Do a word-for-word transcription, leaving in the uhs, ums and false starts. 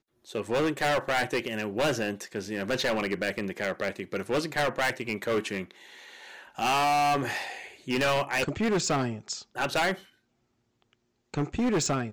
So if it wasn't chiropractic, and it wasn't, because you know eventually I want to get back into chiropractic, but if it wasn't chiropractic and coaching, um, you know, I computer science. I'm sorry. Computer science.